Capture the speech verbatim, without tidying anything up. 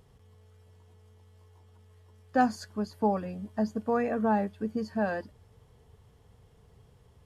Dusk was falling as the boy arrived with his herd.